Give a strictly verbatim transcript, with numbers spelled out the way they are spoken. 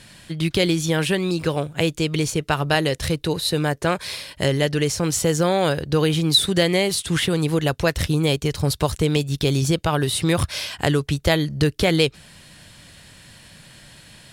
Du Calaisis, un jeune migrant a été blessé par balle très tôt ce matin. L'adolescent de seize ans, d'origine soudanaise, touché au niveau de la poitrine, a été transporté médicalisé par le SMUR à l'hôpital de Calais.